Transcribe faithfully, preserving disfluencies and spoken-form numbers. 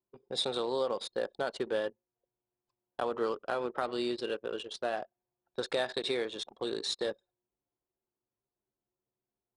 This one's a little stiff, not too bad. I would re I would probably use it if it was just that. This gasket here is just completely stiff.